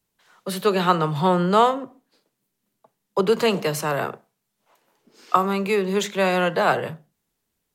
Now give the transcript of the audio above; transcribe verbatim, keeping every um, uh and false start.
Och så tog jag hand om honom. Och då tänkte jag så här, ja men gud, hur skulle jag göra där?